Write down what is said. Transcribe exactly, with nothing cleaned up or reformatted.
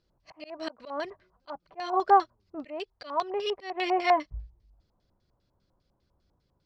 हे भगवान! अब क्या होगा? ब्रेक काम नहीं कर रहे हैं।